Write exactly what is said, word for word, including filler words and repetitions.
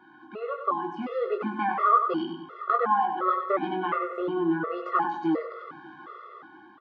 Beautiful, it's usually because they're healthy. Otherwise, unless they're in a magazine and nobody touched it.